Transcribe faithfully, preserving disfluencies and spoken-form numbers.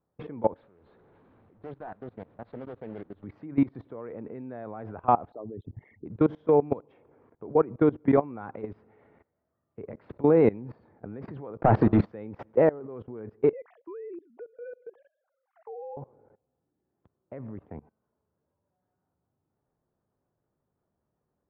box for us. It does that, doesn't it? That's another thing that it does. We see the Easter story, and in there lies the heart of salvation. It does so much. But what it does beyond that is it explains, and this is what the passage is saying, stare at those words, it explains everything.